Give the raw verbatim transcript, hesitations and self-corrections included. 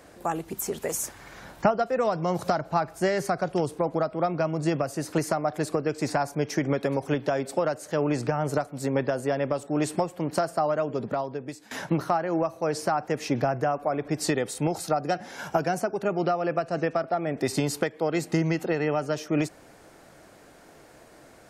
კვალიფიცირდეს. თავდაპირველად მომხდარ ფაქტზე საქართველოს პროკურატურამ გამოძიება სისხლის სამართლის კოდექსის ასმე შვიდმეტე მუხლით დაიწყო, რაც სხეულის განზრახ მძიმე დაზიანებას გულისხმობს, თუმცა სავარაუდოდ ბრალდების მხარე უახლოეს საათებში გადააკვალიფიცირებს მუხლს, რადგან განსაკუთრებულ დავალებათა დეპარტამენტის ინსპექტორის დიმიტრი რევაზაშვილის